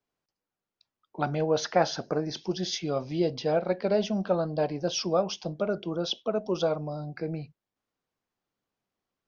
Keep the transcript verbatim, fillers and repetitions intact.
La meua escassa predisposició a viatjar requereix un calendari de suaus temperatures per a posar-me en camí.